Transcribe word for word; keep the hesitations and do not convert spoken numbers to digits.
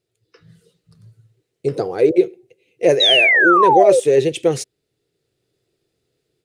Então, aí é é o negócio é a gente pensar